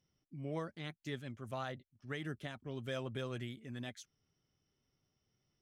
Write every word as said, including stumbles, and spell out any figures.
more active and provide greater capital availability in the next